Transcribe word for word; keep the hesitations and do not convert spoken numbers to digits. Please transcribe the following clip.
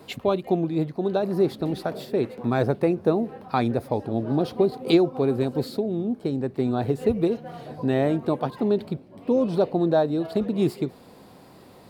A gente pode, como líder de comunidade, dizer estamos satisfeitos, mas até então ainda faltam algumas coisas. Eu, por exemplo, sou um que ainda tenho a receber, né? Então, a partir do momento que todos da comunidade, eu sempre disse que